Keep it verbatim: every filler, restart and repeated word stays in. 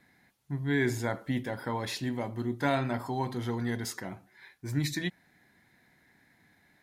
"Wy zapita, hałaśliwa, brutalna hołoto żołnierska, zniszczyliście